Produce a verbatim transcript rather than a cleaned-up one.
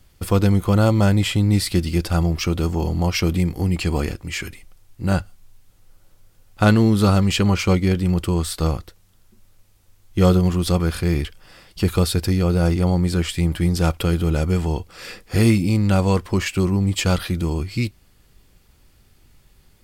استفاده میکنم معنیش این نیست که دیگه تموم شده و ما شدیم اونی که باید میشدیم. نه، هنوز و همیشه ما شاگردیم و تو استاد. یادم روزا به خیر که کاست یاد ایامو میذاشتیم تو این ضبطای دولبه و هی این نوار پشت و رو میچرخید و هیچ